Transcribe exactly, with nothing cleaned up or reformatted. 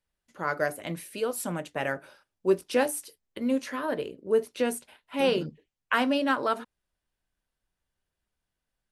progress and feel so much better with just neutrality, with just, hey, mm-hmm. I may not love